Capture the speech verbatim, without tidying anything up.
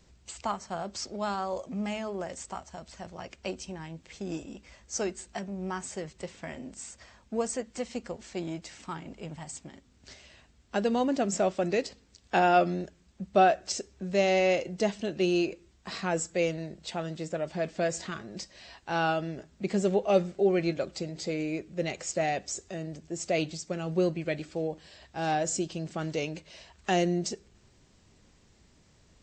Startups, well, male-led startups have like eighty-nine P, so it's a massive difference. Was it difficult for you to find investment? At the moment, I'm self-funded, um, but there definitely has been challenges that I've heard firsthand um, because I've, I've already looked into the next steps and the stages when I will be ready for uh, seeking funding. And